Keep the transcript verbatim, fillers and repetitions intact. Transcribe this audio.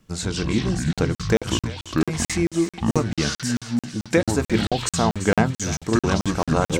As Nações Unidas e António Guterres tem sido o ambiente. Guterres afirmou que são grandes os problemas causados